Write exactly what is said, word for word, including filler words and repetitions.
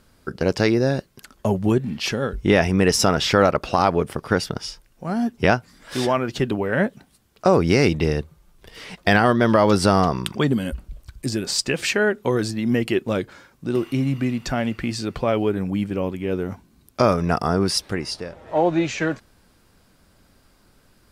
Did I tell you that? A wooden shirt? Yeah, he made his son a shirt out of plywood for Christmas. What? Yeah. He wanted a kid to wear it? Oh, yeah, he did. And I remember I was... um. Wait a minute. Is it a stiff shirt, or does he make it like little itty-bitty tiny pieces of plywood and weave it all together? Oh, no, it was pretty stiff. All these shirts...